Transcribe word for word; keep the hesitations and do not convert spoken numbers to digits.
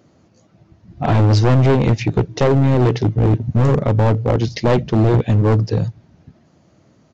I was wondering if you could tell me a little more about what it's like to live and work there.